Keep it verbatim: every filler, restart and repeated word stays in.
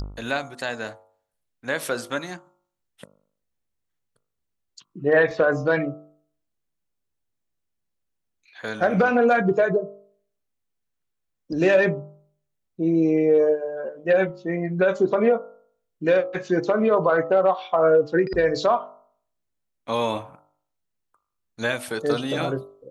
اللاعب بتاعي ده لعب في اسبانيا. لعب في اسبانيا. هل حلو. بقى انا اللاعب بتاعي ده لعب في لعب في لعب في ايطاليا؟ لعب في ايطاليا وبعد كده راح فريق تاني، صح؟ اه، لعب في قشطة، ايطاليا. عرفت.